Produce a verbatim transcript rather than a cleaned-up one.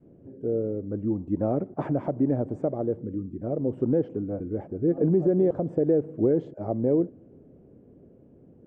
مليون دينار، احنا حبيناها في سبعة آلاف مليون دينار، ما وصلناش للواحد هذاك. الميزانيه خمسة آلاف واش عم ناول